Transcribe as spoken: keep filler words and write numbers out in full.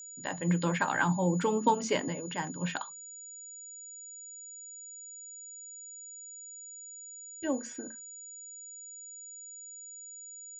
百分之多少，然后中风险的又占多少？六四。